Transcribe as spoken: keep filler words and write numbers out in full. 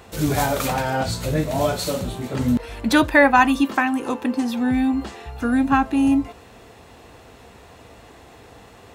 Who Had It Last. I think all that stuff is becoming... Joe Paravati, he finally opened his room for room hopping.